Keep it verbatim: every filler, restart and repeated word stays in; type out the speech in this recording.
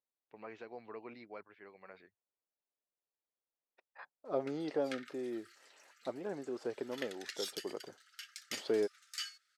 Por más que sea con brócoli, igual prefiero comer así. A mí realmente, a mí realmente, vos sabés que no me gusta el chocolate. No sé,